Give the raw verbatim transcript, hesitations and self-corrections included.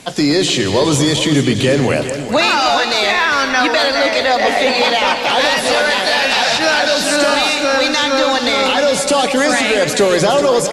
Not the issue. What was the issue to begin with? We ain't going there. You better look it up and figure it out. We're not doing that. Idol's talk your Instagram stories. I don't know what's